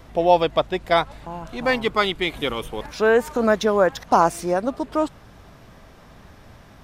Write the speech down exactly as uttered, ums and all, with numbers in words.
połowę patyka. Aha. I będzie pani pięknie rosło. Wszystko na działeczkę. Pasja, no po prostu.